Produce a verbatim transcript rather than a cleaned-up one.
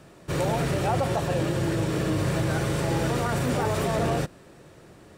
Oo, sinabak na kayo.